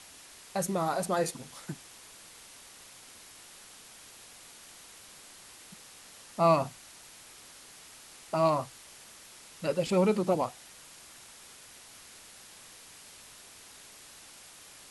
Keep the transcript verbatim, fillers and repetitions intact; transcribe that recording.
اسمع اسمع اسمه. اه. اه. لا ده شهرته طبعا.